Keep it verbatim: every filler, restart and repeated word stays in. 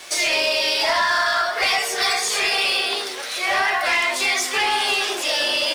Tree, oh Christmas tree, your branches green,